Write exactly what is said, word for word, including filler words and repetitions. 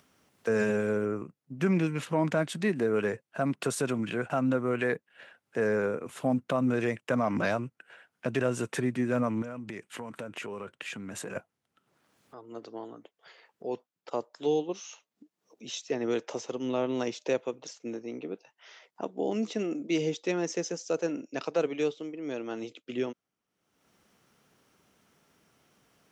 E, Dümdüz bir frontendçi değil de böyle hem tasarımcı hem de böyle e, fonttan ve renkten anlayan, e, biraz da üç D'den anlayan bir frontendçi olarak düşün mesela. Anladım anladım. O tatlı olur. İşte yani böyle tasarımlarınla işte yapabilirsin dediğin gibi de. Ha, bu onun için bir H T M L C S S zaten ne kadar biliyorsun bilmiyorum. Yani hiç biliyorum